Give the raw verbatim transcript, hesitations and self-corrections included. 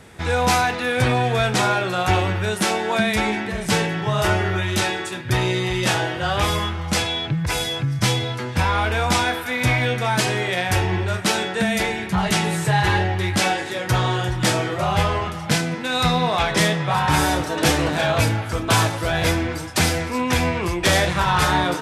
Do I do when my love is away? Does it worry you to be alone? How do I feel by the end of the day? Are you sad because you're on your own? No, I get by with a little help from my friends.